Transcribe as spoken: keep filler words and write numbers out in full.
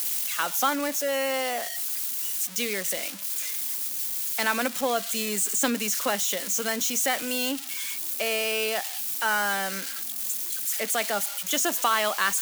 have fun with it, do your thing. And I'm going to pull up these some of these questions. So then she sent me a, um, it's like a just a file asking